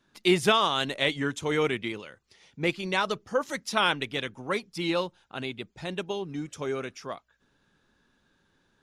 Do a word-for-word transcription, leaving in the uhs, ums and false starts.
is on at your Toyota dealer, making now the perfect time to get a great deal on a dependable new Toyota truck.